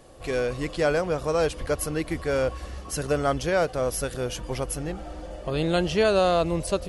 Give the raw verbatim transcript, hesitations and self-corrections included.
Hiekia lehen behar da, esplikatzen daikik zer den lanjea eta zer suposatzen den? Hori lanjea da nuntzat